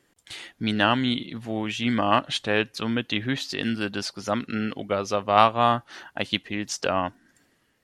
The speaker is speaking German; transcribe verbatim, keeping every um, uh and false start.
Minami-Iwo-Jima stellt somit die höchste Insel des gesamten Ogasawara-Archipels dar.